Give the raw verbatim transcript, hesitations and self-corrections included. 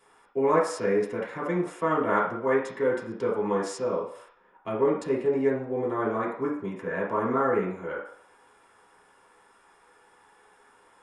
All I'd say is that having found out the way to go to the devil myself, I won't take any young woman I like with me there by marrying her.